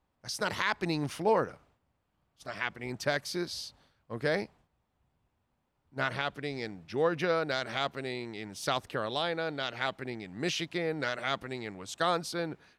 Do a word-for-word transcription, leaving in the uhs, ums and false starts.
That's not happening in Florida. It's not happening in Texas, okay? Not happening in Georgia, not happening in South Carolina, not happening in Michigan, not happening in Wisconsin,